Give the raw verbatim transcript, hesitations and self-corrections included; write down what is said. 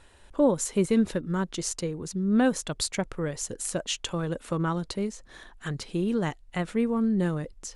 Of course, His Infant Majesty was most obstreperous at such toilet formalities, and he let everyone know it.